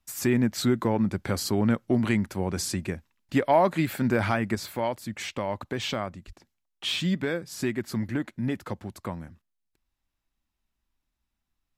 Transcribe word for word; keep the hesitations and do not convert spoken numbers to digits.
Szene zugeordnete Personen umringt worden seien. Die Angreifenden haben das Fahrzeug stark beschädigt. Die Scheiben seien zum Glück nicht kaputt gegangen.